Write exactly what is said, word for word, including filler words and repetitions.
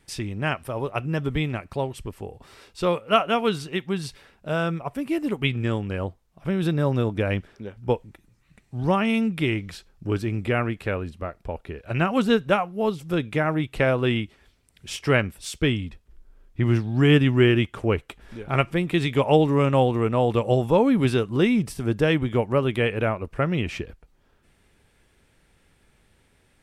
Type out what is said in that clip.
seeing that. I'd never been that close before. So that that was, it was, um, I think it ended up being nil-nil. I think it was a nil-nil game. Yeah. But Ryan Giggs was in Gary Kelly's back pocket. And that was a, that was the Gary Kelly strength, speed. He was really, really quick. Yeah. And I think as he got older and older and older, although he was at Leeds to the day we got relegated out of the Premiership,